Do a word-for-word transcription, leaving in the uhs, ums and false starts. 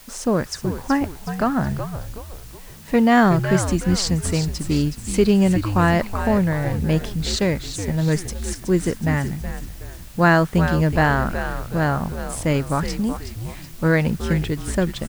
sorts were quite gone. For now, Christie's mission seemed to be sitting in a quiet corner and making shirts in the most exquisite manner, while thinking about, well, say botany, or any kindred subject.